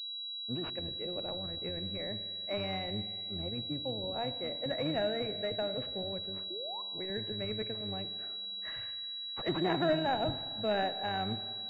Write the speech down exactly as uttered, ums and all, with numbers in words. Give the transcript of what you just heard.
I'm just going to do what I want to do in here, and maybe people will like it. And, you know, they, they thought it was cool, which is weird to me because I'm like, it's never enough. But um,